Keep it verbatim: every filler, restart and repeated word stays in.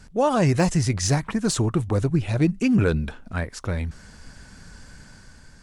"Why, that is exactly the sort of weather we have in England," I exclaimed.